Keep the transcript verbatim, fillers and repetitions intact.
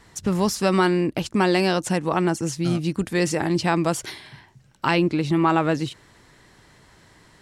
ist bewusst, wenn man echt mal längere Zeit woanders ist, wie, ja. wie gut wir es ja eigentlich haben, was eigentlich normalerweise ich